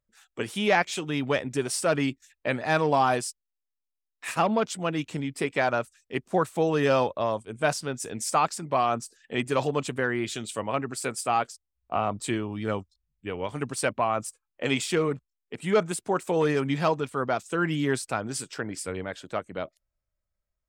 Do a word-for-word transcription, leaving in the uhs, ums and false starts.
but he actually went and did a study and analyzed how much money can you take out of a portfolio of investments in stocks and bonds. And he did a whole bunch of variations from one hundred percent stocks um, to, you know, you know, one hundred percent bonds. And he showed if you have this portfolio and you held it for about thirty years time, this is a Trinity study I'm actually talking about.